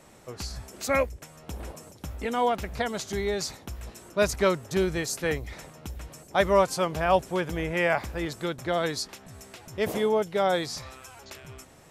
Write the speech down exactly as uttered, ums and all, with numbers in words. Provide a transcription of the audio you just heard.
So, you know what the chemistry is? Let's go do this thing. I brought some help with me here, these good guys. If you would, guys,